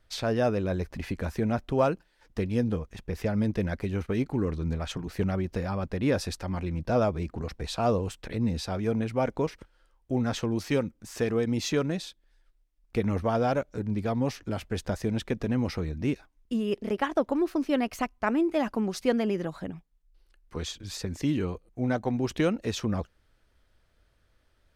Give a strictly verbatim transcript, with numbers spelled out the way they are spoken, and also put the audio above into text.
más allá de la electrificación actual, teniendo especialmente en aquellos vehículos donde la solución a baterías está más limitada, vehículos pesados, trenes, aviones, barcos, una solución cero emisiones que nos va a dar, digamos, las prestaciones que tenemos hoy en día. Y, Ricardo, ¿cómo funciona exactamente la combustión del hidrógeno? Pues sencillo, una combustión es una